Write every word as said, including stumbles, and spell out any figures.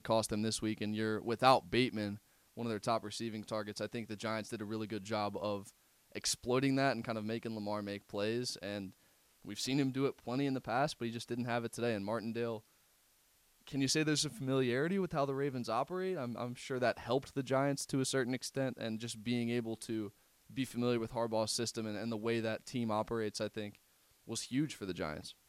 cost them this week, and you're without Bateman, one of their top receiving targets. I think the Giants did a really good job of exploiting that and kind of making Lamar make plays, and we've seen him do it plenty in the past, but he just didn't have it today. And Martindale, can you say there's a familiarity with how the Ravens operate? I'm I'm sure that helped the Giants to a certain extent, and just being able to be familiar with Harbaugh's system and, and the way that team operates, I think, was huge for the Giants.